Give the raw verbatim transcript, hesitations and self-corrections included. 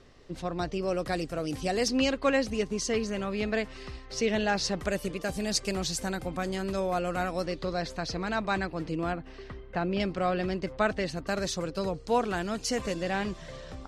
Informativo local y provincial. Es miércoles dieciséis de noviembre. Siguen las precipitaciones que nos están acompañando a lo largo de toda esta semana. Van a continuar también probablemente parte de esta tarde, sobre todo por la noche. Tenderán